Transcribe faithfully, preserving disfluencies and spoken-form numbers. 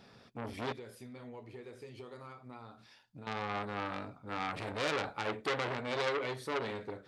no vidro, assim, um objeto assim, a gente joga na, na, na, na, na janela, aí tem uma janela, aí o sol entra.